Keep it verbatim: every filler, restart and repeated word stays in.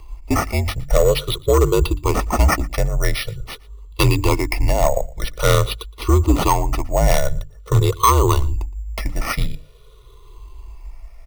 This ancient palace was ornamented by successive generations, and they dug a canal which passed through the zones of land from the island to the sea.